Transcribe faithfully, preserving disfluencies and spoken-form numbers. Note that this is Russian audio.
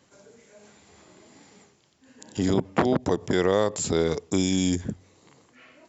ютуб операция ы